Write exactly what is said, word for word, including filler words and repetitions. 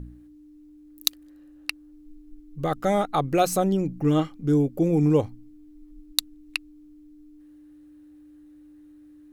Bakan a blasani glan be o kongo nu lo.